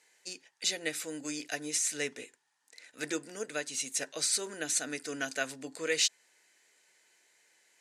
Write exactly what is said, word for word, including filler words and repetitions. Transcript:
že nefungují ani sliby. V dubnu dva tisíce osm na summitu NATO v Bukurešti